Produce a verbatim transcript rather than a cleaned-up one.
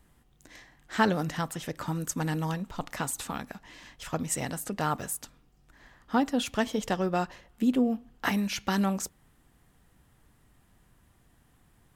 Hallo und herzlich willkommen zu meiner neuen Podcast-Folge. Ich freue mich sehr, dass du da bist. Heute spreche ich darüber, wie du einen Spannungs-